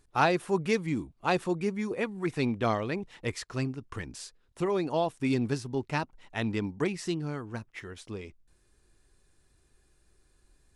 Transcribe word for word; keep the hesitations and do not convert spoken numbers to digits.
"I forgive you, I forgive you everything, darling," exclaimed the prince, throwing off the invisible cap and embracing her rapturously.